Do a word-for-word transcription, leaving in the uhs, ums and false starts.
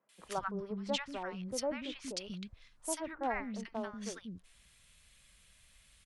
Luckily, it was just right, so they escaped, said her prayers, and fell asleep.